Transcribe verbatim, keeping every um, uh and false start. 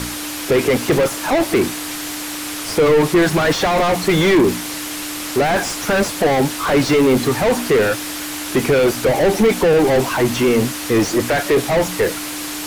They can keep us healthy. So here's my shout out to you. Let's transform hygiene into healthcare, because the ultimate goal of hygiene is effective healthcare.